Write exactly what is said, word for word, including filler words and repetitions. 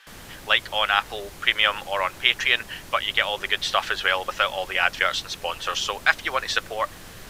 like on Apple Premium or on Patreon, but you get all the good stuff as well without all the adverts and sponsors. So if you want to support